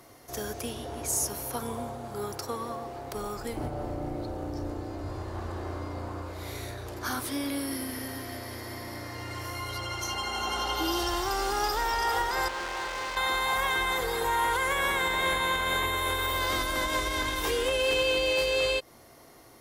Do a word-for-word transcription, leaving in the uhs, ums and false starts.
Todis fanger dråper ut av luft.